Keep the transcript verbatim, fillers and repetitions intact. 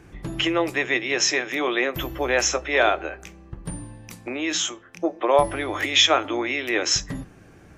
que não deveria ser violento por essa piada. Nisso, o próprio Richard Williams